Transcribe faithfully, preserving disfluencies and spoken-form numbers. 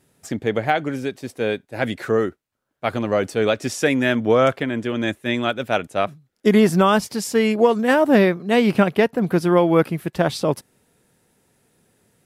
Asking people, how good is it just to, to have your crew back on the road too? Like just seeing them working and doing their thing, like they've had it tough. It is nice to see. Well, now they now you can't get them because they're all working for Tash Sultan.